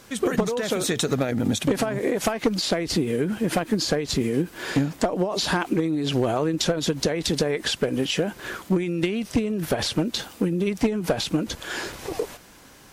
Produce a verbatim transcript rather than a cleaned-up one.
Is Britain's but also, deficit at the moment, Mister If I, if I can say to you, if I can say to you yeah. that what's happening is, well, in terms of day-to-day expenditure, we need the investment. We need the investment.